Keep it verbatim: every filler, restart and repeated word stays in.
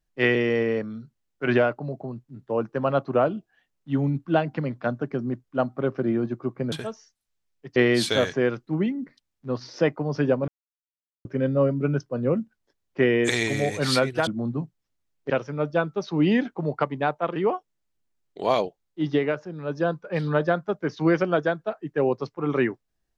eh, pero ya como con todo el tema natural. Y un plan que me encanta, que es mi plan preferido, yo creo que en sí. estas, es sí. hacer tubing. No sé cómo se llama, no tiene nombre en español, que es eh, como en unas sí, llantas del mundo. Echarse en unas llantas, subir como caminata arriba. Wow. Y llegas en una llanta, en una llanta, te subes en la llanta y te botas por el río.